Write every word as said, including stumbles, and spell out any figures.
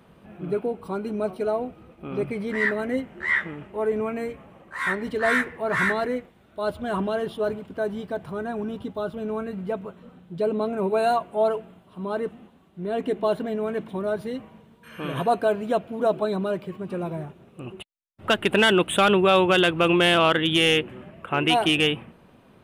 देखो खांदी मत चलाओ, लेकिन ये नहीं माने और इन्होंने खांदी चलाई। और हमारे पास में हमारे स्वर्गीय पिताजी का थाना है, उन्हीं के पास में इन्होंने जब जलमग्न हो गया और हमारे मेयर के पास में इन्होंने फोना से हवा कर दिया, पूरा पानी हमारे खेत में चला गया। का कितना नुकसान हुआ होगा लगभग में और ये खांदी की गई?